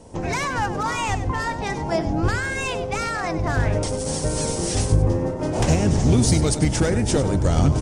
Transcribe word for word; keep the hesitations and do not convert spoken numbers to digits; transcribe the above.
Never boy approaches with my Valentine. And Lucy must be traded, Charlie Brown.